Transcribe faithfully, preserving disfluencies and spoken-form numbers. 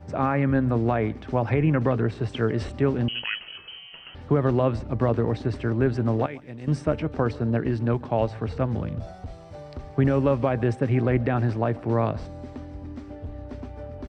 I am in the light, while hating a brother or sister is still in. Whoever loves a brother or sister lives in the light, and in such a person there is no cause for stumbling. We know love by this, that he laid down his life for us.